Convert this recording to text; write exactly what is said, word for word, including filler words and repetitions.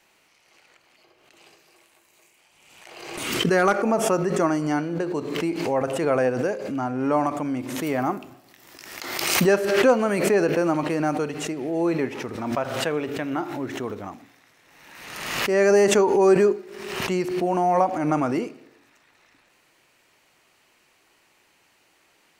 ഇത് ഇളക്കുമ്പോൾ ശ്രദ്ധിച്ചോണം, ഞണ്ട് കുത്തി ഉടച്ച് കളയരുത്. നല്ലോണം മിക്സ് ചെയ്യണം. ജസ്റ്റ് ഒന്ന് മിക്സ് ചെയ്തിട്ട് നമുക്ക് ഇതിനകത്ത് ഒരിച്ച് ഓയിൽ ഒഴിച്ചു കൊടുക്കണം. പച്ച വെളിച്ചെണ്ണ ഒഴിച്ചു കൊടുക്കണം. ഏകദേശം ഒരു ടീസ്പൂണോളം എണ്ണ മതി.